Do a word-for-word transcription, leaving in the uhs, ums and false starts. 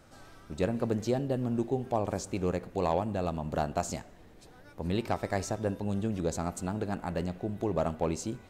Ujaran kebencian dan mendukung Polres Tidore Kepulauan dalam memberantasnya. Pemilik kafe Kaisar dan pengunjung juga sangat senang dengan adanya kumpul barang polisi